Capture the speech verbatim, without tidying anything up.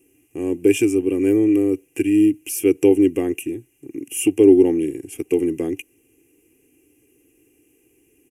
а, беше забранено на три световни банки, супер огромни световни банки.